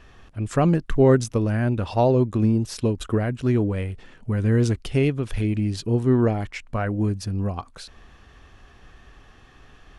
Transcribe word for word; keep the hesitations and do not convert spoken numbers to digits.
and from it towards the land a hollow glen slopes gradually away, where there is a cave of Hades overarched by woods and rocks.